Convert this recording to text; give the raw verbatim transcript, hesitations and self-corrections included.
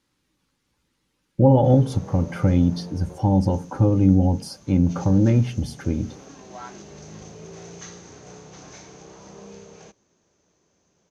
Waller also portrayed the father of Curly Watts in "Coronation Street".